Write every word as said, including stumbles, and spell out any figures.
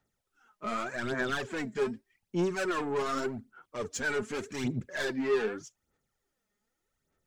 Uh, and, and I think that even a run of ten or fifteen bad years